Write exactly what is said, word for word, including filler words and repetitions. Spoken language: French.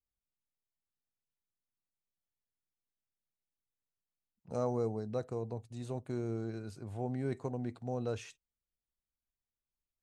Ah ouais, ouais, d'accord. Donc disons que euh, vaut mieux économiquement l'acheter.